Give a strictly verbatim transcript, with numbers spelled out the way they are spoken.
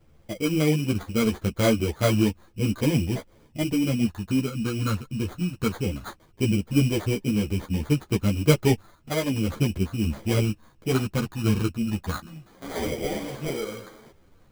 en la Universidad Estatal de Ohio, en Columbus, ante una multitud de unas dos mil personas, convirtiéndose en el decimosexto candidato a la nominación presidencial por el Partido Republicano.